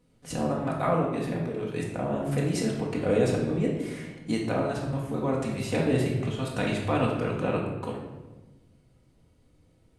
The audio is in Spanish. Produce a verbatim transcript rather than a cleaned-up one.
se habrán matado, lo que sea, pero estaban felices porque le había salido bien y estaban lanzando fuegos artificiales, incluso hasta disparos, pero claro, con